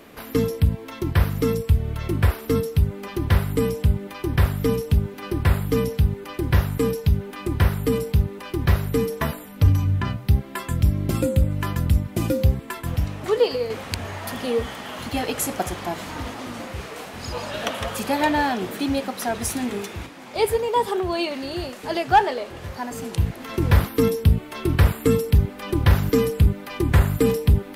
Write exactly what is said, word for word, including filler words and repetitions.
एक सय पचहत्तर छिटाखाना फ्री मेकअप सर्भिस नन्दु ए जुनिना थानु गयो नि अले गर्नले थाना सिन